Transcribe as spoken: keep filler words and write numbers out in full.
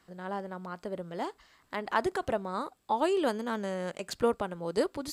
அதனால் அதை நான் மாற்ற விரும்பலை. அண்ட் அதுக்கப்புறமா ஆயில் வந்து நான் எக்ஸ்ப்ளோர் பண்ணும்போது புதுசு